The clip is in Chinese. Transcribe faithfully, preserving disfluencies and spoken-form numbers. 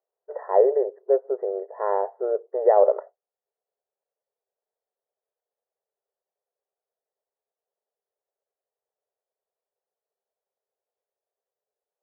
台旅这个事情它是必要的嘛。